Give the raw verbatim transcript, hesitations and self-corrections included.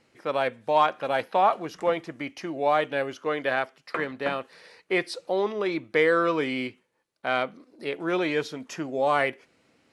that I bought that I thought was going to be too wide and I was going to have to trim down. It's only barely, uh, it really isn't too wide.